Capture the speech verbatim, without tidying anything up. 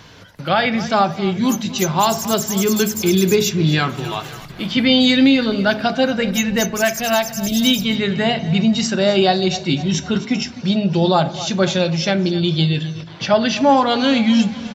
Gayri safi yurt içi hasılası yıllık elli beş milyar dolar. iki bin yirmi yılında Katar'ı da geride bırakarak milli gelirde birinci sıraya yerleşti. yüz kırk üç bin dolar kişi başına düşen milli gelir. Çalışma oranı yüz